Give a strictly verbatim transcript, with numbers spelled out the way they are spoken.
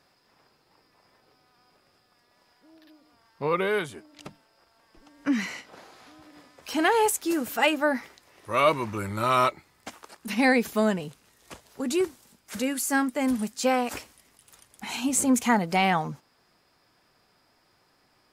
What is it? Can I ask you a favor? Probably not. Very funny. Would you do something with Jack? He seems kind of down.